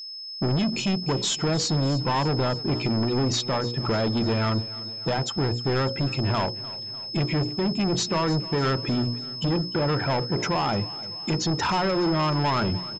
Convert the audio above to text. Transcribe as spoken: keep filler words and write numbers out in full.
When you keep what's stressing you bottled up, it can really start to drag you down. That's where therapy can help. If you're thinking of starting therapy, give BetterHelp a try. It's entirely online.